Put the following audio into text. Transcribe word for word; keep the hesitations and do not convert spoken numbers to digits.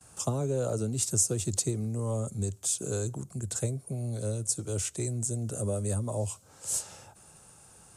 Frage, also nicht, dass solche Themen nur mit äh, guten Getränken äh, zu überstehen sind, aber wir haben auch